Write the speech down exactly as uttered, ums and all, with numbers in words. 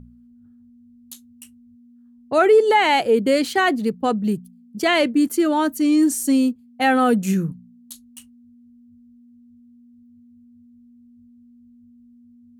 Orílẹ̀-èdè Czech Republic jẹ́ ibi tí wọ́n ti ń sin ẹran jù.